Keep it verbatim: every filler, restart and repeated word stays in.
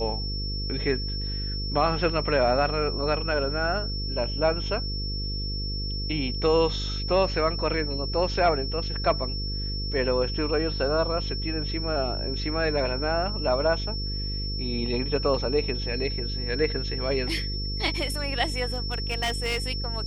dije, vamos a hacer una prueba, agarra, agarra una granada, las lanza y todos, todos se van corriendo, ¿no? Todos se abren, todos se escapan. Pero Steve Rogers se agarra, se tira encima, encima de la granada, la abraza y le grita a todos, aléjense, aléjense, aléjense, váyanse. Es muy gracioso porque él hace eso y como